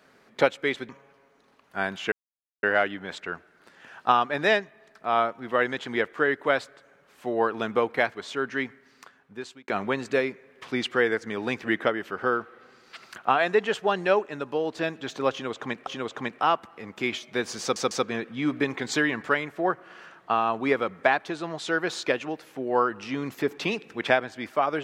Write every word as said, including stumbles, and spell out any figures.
touch base with and share how you missed her. Um, and then, uh, we've already mentioned we have prayer request for Lynn Bocath with surgery this week on Wednesday. Please pray that's going to be a lengthy recovery for her. Uh, and then just one note in the bulletin, just to let you know what's coming, you know what's coming up, in case this is something that you've been considering and praying for. Uh, we have a baptismal service scheduled for June fifteenth, which happens to be Father's